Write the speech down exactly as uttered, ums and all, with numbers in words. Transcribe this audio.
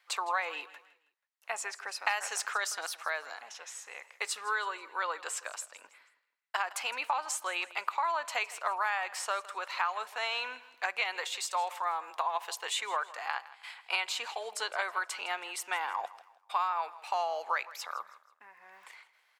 to rape as his Christmas as present. his Christmas present. That's just sick. It's really, really disgusting. Uh, Tammy falls asleep, and Carla takes a rag soaked with halothane, again, that she stole from the office that she worked at, and she holds it over Tammy's mouth while Paul rapes her. Mm-hmm.